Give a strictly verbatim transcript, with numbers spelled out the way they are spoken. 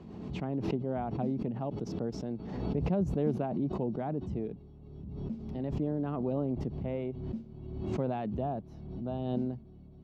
trying to figure out how you can help this person, because there's that equal gratitude. And if you're not willing to pay for that debt, then